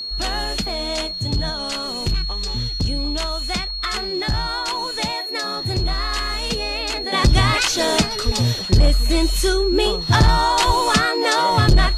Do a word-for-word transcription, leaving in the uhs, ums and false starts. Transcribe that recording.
perfect to know. Uh-huh. You know that I know there's no denying that I got you. Listen to me, oh, I know I'm not